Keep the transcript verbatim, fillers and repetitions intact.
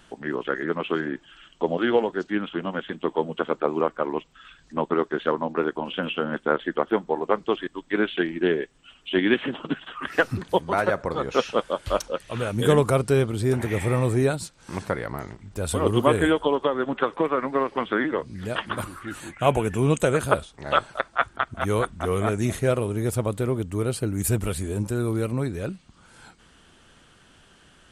conmigo. O sea, que yo no soy, como digo lo que pienso y no me siento con muchas ataduras, Carlos, no creo que sea un hombre de consenso en esta situación. Por lo tanto, si tú quieres, seguiré seguiré siendo tertuliano. Vaya por Dios. Hombre, a mí colocarte de presidente que fueran los días no estaría mal. Te aseguro bueno, tú me has que... querido colocar de muchas cosas, nunca lo has conseguido. Ya. No, porque tú no te dejas. Yo, yo le dije a Rodríguez Zapatero que tú eras el vicepresidente de gobierno ideal.